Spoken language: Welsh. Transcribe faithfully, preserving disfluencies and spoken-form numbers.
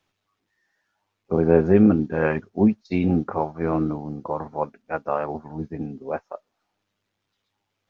Doedd e ddim yn deg wyt ti'n cofio nhw'n gorfod gadael flwyddyn diwethaf.